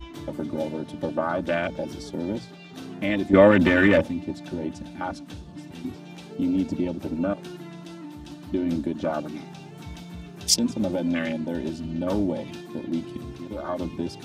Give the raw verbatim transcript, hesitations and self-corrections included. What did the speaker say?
for Grover to provide that as a service. And if you are a dairy, I think it's great to ask these things. You need to be able to know doing a good job or not. Since I'm a veterinarian, there is no way that we can get out of this